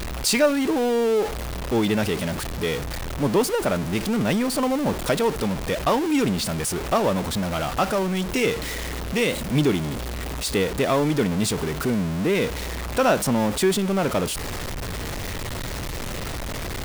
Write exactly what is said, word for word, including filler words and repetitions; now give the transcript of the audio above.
違う色を入れなきゃいけなくって、もうどうせだからデッキの内容そのものを変えちゃおうと思って青緑にしたんです。青は残しながら赤を抜いて、で緑にして、で青緑のに色で組んで、ただその中心となるカード